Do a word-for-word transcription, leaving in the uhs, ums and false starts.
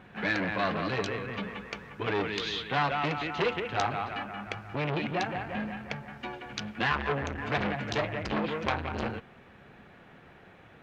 Grandfather lived, but it stopped its tick-tock when he died. Now, old Grandjack was